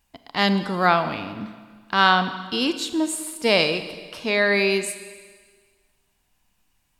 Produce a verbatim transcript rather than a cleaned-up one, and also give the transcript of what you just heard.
and growing. Um, each mistake carries